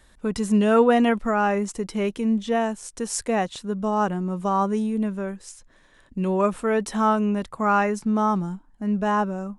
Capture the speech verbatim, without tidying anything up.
For 'tis no enterprise to take in jest to sketch the bottom of all the universe, nor for a tongue that cries Mama and Babbo.